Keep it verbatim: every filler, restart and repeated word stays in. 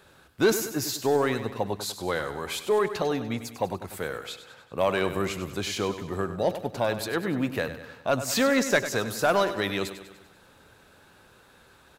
This is Story in the Public Square, where storytelling meets public affairs. An audio version of this show can be heard multiple times every weekend on Sirius X M satellite radios.